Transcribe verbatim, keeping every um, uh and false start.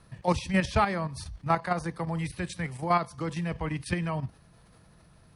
ośmieszając nakazy komunistycznych władz, godzinę policyjną